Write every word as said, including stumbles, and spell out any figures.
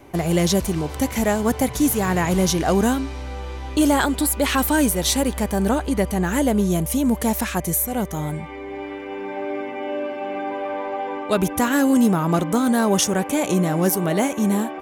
العلاجات المبتكرة والتركيز على علاج الأورام، إلى أن تصبح فايزر شركة رائدة عالمياً في مكافحة السرطان. وبالتعاون مع مرضانا وشركائنا وزملائنا